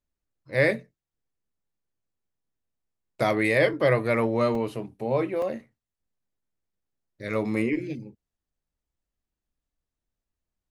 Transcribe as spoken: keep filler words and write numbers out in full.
¿Eh? Está bien, pero que los huevos son pollo, ¿eh? Es lo mismo.